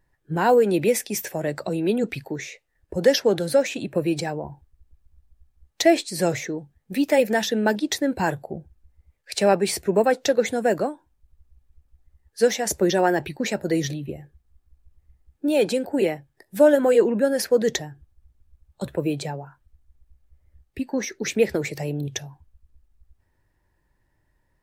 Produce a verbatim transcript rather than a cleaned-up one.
Mały niebieski stworek o imieniu Pikuś podeszło do Zosi i powiedziało: Cześć, Zosiu, witaj w naszym magicznym parku. Chciałabyś spróbować czegoś nowego? Zosia spojrzała na Pikusia podejrzliwie. Nie, dziękuję, wolę moje ulubione słodycze, odpowiedziała. Pikuś uśmiechnął się tajemniczo.